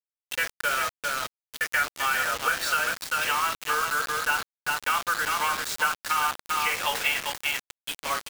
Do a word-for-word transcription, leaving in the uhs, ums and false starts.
check, uh, uh, check out my uh, website, john berger dot com, john berger dot com, J O N E R G